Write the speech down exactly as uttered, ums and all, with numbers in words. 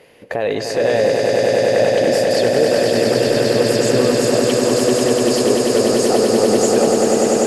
Cara, isso é. Isso é surreal. Imagina você ser lançado, tipo, você ser a pessoa que foi lançada numa missão.